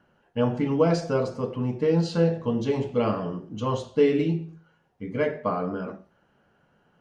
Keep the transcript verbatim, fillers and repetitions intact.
È un film western statunitense con James Brown, John Staley e Greg Palmer.